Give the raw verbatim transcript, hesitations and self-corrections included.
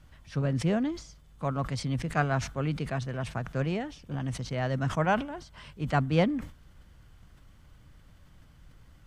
subvenciones, con lo que significan las políticas de las factorías, la necesidad de mejorarlas y también